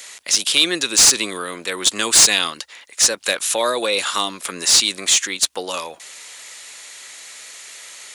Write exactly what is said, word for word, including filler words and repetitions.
As he came into the sitting room, there was no sound, except that faraway hum from the seething streets below.